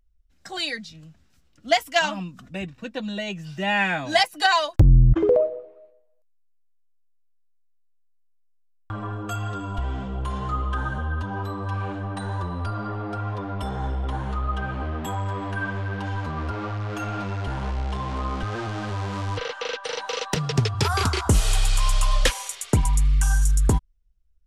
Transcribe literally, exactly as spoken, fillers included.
Cleared you. Let's go. Um, baby, put them legs down. Let's go.